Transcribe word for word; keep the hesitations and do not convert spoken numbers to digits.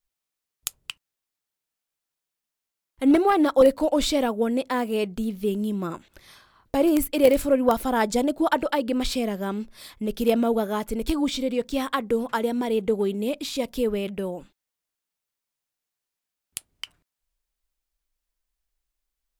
Nĩ mwena ũrĩkũ ũceragwo nĩ agendi thĩ ng'ima? Paris ĩrĩa ĩrĩ bũrũri wa Faranja nĩkuo andũ aingĩ maceraga, nĩ kĩrĩa maugaga atĩ nĩ kĩgucĩrĩrio kĩa andũ arĩa marĩ ndũgũ-inĩ cia kĩwendo.